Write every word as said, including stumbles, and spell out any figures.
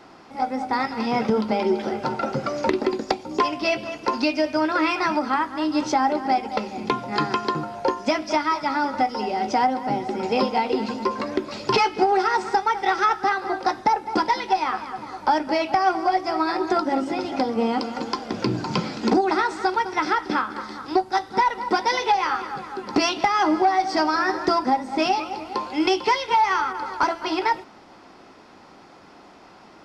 कब्रिस्तान में है दो पैर ऊपर, इनके ये जो दोनों हैं ना वो हाथ नहीं, ये चारों पैर के हैं। हाँ, जब चाहा जहाँ उतर लिया चारों पैर से। रेलगाड़ी के बूढ़ा समझ रहा था मुकद्दर बदल गया, और बेटा हुआ जवान तो घर से निकल गया। बूढ़ा समझ रहा था मुकद्दर बदल गया, बेटा हुआ जवान तो घर से निकल गया। और मेहनत